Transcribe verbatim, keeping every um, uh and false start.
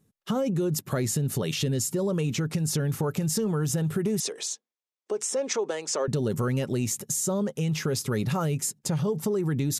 High goods price inflation is still a major concern for consumers and producers. But central banks are delivering at least some interest rate hikes to hopefully reduce